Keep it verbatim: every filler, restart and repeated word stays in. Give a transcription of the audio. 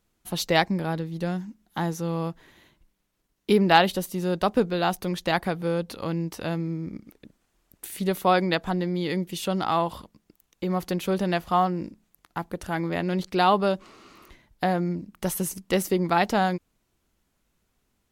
verstärken gerade wieder. Also eben dadurch, dass diese Doppelbelastung stärker wird und ähm, viele Folgen der Pandemie irgendwie schon auch eben auf den Schultern der Frauen abgetragen werden. Und ich glaube, ähm, dass das deswegen weiter